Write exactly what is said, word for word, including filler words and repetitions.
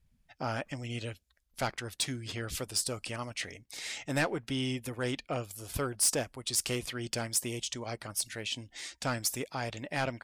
uh, and we need a factor of two here for the stoichiometry. And that would be the rate of the third step, which is K three times the H two I concentration times the iodine atom